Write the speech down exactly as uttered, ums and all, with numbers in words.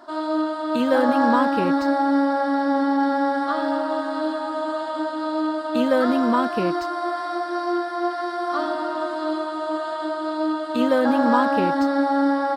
E-learning market. E-learning market. E-learning market.